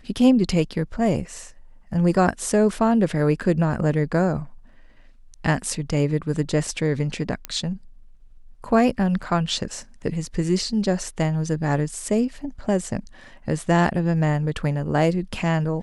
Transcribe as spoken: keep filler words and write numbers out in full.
She came to take your place, and we got so fond of her we could not let her go," answered David with a gesture of introduction, quite unconscious that his position just then was about as safe and pleasant as that of a man between a lighted candle